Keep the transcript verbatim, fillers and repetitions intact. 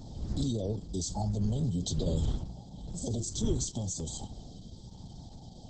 E O is on the menu today, but it's too expensive.